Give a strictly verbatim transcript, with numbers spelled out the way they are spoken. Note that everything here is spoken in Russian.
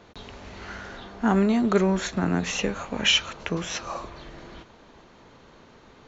а мне грустно на всех ваших тусах